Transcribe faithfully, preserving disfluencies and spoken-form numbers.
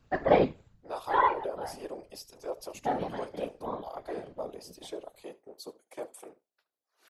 Nach einer Modernisierung ist der Zerstörer heute in der Lage, ballistische Raketen zu bekämpfen.